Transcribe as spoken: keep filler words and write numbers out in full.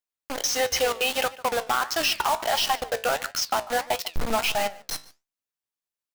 ist diese Theorie jedoch problematisch, auch erscheint der Bedeutungswandel recht unwahrscheinlich.